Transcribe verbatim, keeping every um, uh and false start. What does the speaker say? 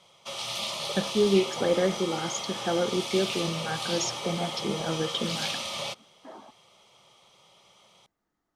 A few weeks later he lost to fellow Ethiopian Marcos Benetti over two miles.